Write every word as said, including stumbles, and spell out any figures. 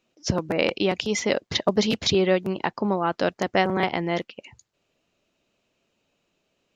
coby jakýsi obří přírodní akumulátor tepelné energie.